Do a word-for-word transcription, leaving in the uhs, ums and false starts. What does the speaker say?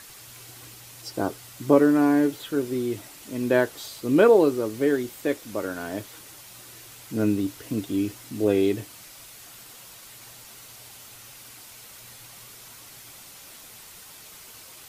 It's got butter knives for the index. The middle is a very thick butter knife. And then the pinky blade.